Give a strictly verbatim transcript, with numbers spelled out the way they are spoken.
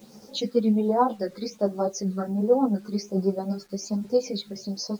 четыре миллиарда триста двадцать два миллиона триста девяносто семь тысяч восемьсот